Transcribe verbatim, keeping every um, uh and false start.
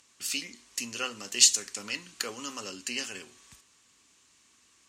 El fill tindrà el mateix tractament que una malaltia greu.